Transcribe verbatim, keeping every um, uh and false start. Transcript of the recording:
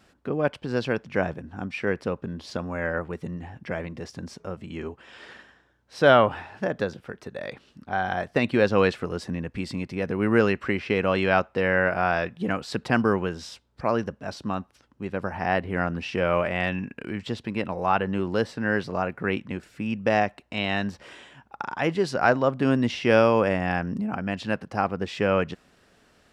Go watch Possessor at the drive-in. I'm sure it's open somewhere within driving distance of you. So that does it for today. Uh, thank you, as always, for listening to Piecing It Together. We really appreciate all you out there. Uh, you know, September was probably the best month we've ever had here on the show, and we've just been getting a lot of new listeners, a lot of great new feedback, and I just, I love doing the show, and, you know, I mentioned at the top of the show, I just